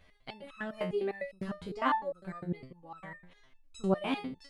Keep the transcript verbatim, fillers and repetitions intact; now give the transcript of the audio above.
And how had the American come to dabble the government in water? To what end?